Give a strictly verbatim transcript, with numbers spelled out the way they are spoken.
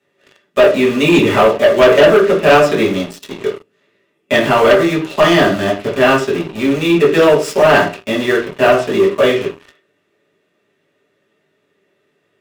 But you need, how, at whatever capacity means to you, and however you plan that capacity, you need to build slack into your capacity equation.